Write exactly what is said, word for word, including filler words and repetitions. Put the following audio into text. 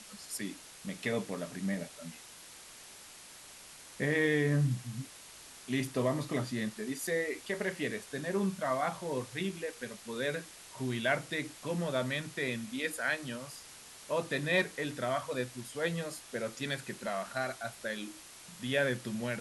Entonces, sí, me quedo por la primera también. Eh, listo, vamos con la siguiente. Dice, ¿qué prefieres? ¿Tener un trabajo horrible pero poder jubilarte cómodamente en diez años? ¿O tener el trabajo de tus sueños pero tienes que trabajar hasta el día de tu muerte?